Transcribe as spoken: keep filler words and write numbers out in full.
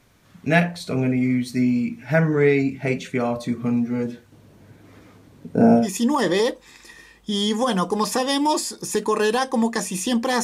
Next, I'm going to use the Henry H V R two hundred. Uh, diecinueve. Y bueno, como sabemos, se correrá como casi siempre